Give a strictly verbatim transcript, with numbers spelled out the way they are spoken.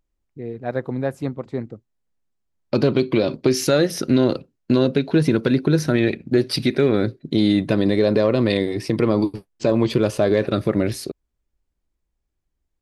Eh, la recomiendo al cien por ciento. Otra película, pues, ¿sabes? No, no de películas, sino películas. A mí de chiquito eh, y también de grande ahora me siempre me ha gustado mucho la saga de Transformers.